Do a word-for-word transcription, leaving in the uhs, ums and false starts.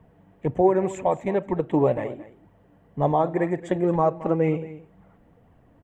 എപ്പോഴും സ്വാധീനപ്പെടുത്തുവാനായി നാം ആഗ്രഹിച്ചെങ്കിൽ മാത്രമേ